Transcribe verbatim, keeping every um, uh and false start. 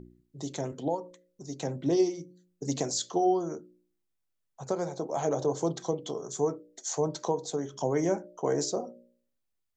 they can block, they can play, they can score. اعتقد هتبقى حلوه، هتبقى فرونت كورت فرونت فرونت كورت سوري قويه كويسه.